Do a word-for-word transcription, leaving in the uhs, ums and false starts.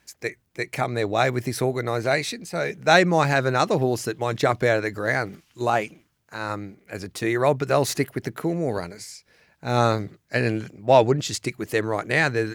that, that come their way with this organisation. So they might have another horse that might jump out of the ground late um, as a two-year-old, but they'll stick with the Coolmore runners. Um, and why wouldn't you stick with them right now? They're